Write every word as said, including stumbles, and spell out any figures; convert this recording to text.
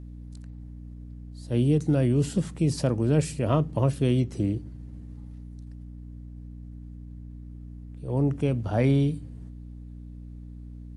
सैयदना यूसुफ की सरगुज़श्त यहाँ पहुँच गई थी कि उनके भाई